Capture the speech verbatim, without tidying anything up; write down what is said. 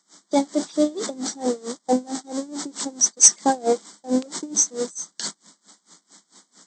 defecate in honey, and the honey becomes discolored from the feces.